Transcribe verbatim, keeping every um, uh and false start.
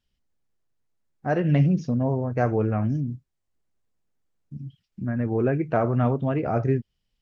अरे नहीं, सुनो मैं क्या बोल रहा हूँ। मैंने बोला कि टाबू नाबू तुम्हारी आखिरी